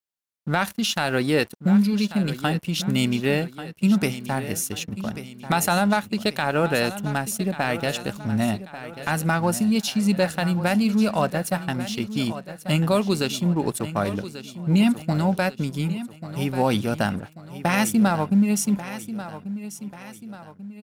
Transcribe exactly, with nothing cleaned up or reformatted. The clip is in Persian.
وقتی شرایط اونجوری که میخوایم پیش نمیره، اینو بهتر حسش میکنیم. مثلا وقتی که قراره تو مسیر برگشت به خونه از مغازه یه چیزی بخریم ولی روی عادت همیشگی انگار گذاشتیم رو اتوپایلوت. میایم خونه و بعد میگیم ای وای یادم رفت. بعضی مواقع میرسیم